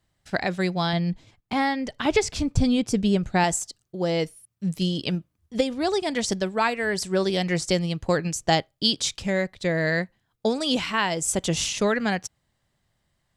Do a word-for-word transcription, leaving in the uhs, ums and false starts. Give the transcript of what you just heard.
for everyone. And I just continue to be impressed with the, they really understood, the writers really understand the importance that each character only has such a short amount of time